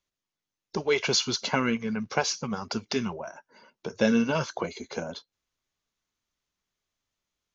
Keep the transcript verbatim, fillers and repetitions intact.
The waitress was carrying an impressive amount of dinnerware, but then an earthquake occurred.